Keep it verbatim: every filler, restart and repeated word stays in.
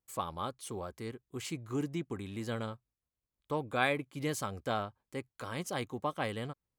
फामाद सुवातेर अशी गर्दी पडिल्ली जाणा, तो गायड कितें सांगता तें कांयच आयकुपाक आयलें ना.